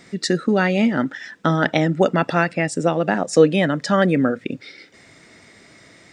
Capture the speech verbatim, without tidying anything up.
to who I am uh, and what my podcast is all about. So again, I'm Tanya Murphy.